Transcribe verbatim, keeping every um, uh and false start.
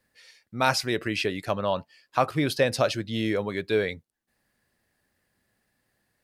Massively appreciate you coming on. How can people stay in touch with you and what you're doing?